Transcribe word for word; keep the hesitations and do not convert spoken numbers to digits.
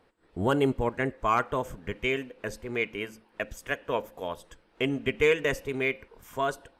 One important part of detailed estimate is abstract of cost. In detailed estimate, first